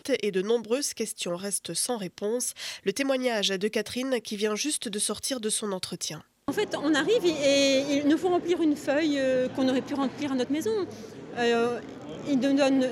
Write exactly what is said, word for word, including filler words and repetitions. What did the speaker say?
et de nombreuses questions restent sans réponse. Le témoignage de Catherine qui vient juste de sortir de son entretien. En fait, on arrive et il nous faut remplir une feuille qu'on aurait pu remplir à notre maison. Euh, il nous donne